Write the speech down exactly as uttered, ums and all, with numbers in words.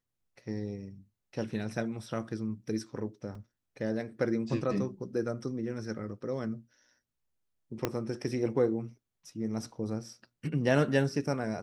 que, que al final se ha demostrado que es un tris corrupta. Que hayan perdido un Sí, contrato de tantos millones es raro, pero bueno, lo importante es que sigue el juego, siguen las cosas. Ya no, ya no estoy tan, a-